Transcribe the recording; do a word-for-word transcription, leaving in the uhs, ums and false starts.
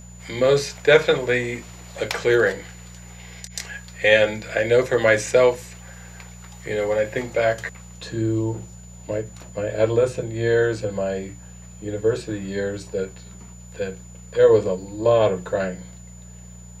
Most definitely a clearing. And I know for myself, you know, when I think back to my my adolescent years and my university years, that that there was a lot of crying.